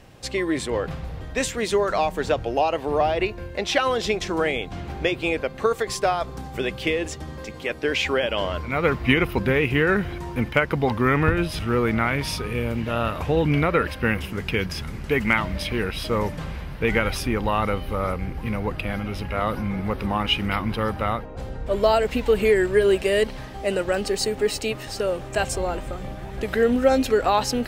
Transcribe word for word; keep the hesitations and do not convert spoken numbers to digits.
Ski Resort. This resort offers up a lot of variety and challenging terrain, making it the perfect stop for the kids to get their shred on. Another beautiful day here, impeccable groomers, really nice, and uh, a whole nother experience for the kids. Big mountains here, so they got to see a lot of um, you know, what Canada's about and what the Monashee Mountains are about. A lot of people here are really good, and the runs are super steep, so that's a lot of fun. The groom runs were awesome.